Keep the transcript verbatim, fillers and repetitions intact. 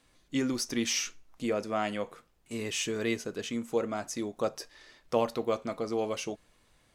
illusztris kiadványok és részletes információkat tartogatnak az olvasók.